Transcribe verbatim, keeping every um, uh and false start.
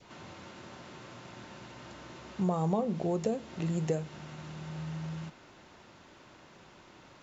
мама года лида